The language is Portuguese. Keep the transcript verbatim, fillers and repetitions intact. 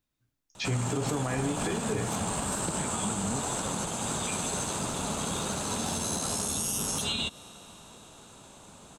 Tinha que transformar ele em três D.